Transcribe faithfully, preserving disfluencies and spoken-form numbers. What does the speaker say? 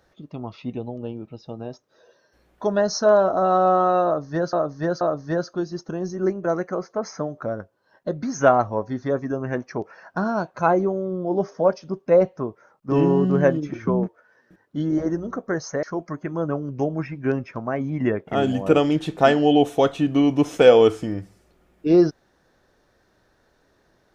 Ele tem uma filha, eu não lembro, pra ser honesto. Começa a ver, a, ver, a ver as coisas estranhas e lembrar daquela situação, cara. É bizarro, ó, viver a vida no reality show. Ah, cai um holofote do teto do, hum. do reality show. E ele nunca percebe o show porque, mano, é um domo gigante, é uma ilha. Que ah, literalmente mora. Cai um holofote do, do céu, assim. Exato.